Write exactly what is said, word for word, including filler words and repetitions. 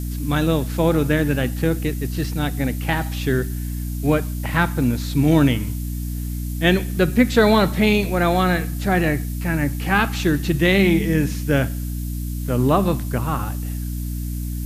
My little photo there that I took, it, it's just not going to capture what happened this morning. And the picture I want to paint, what I want to try to kind of capture today is the, the love of God.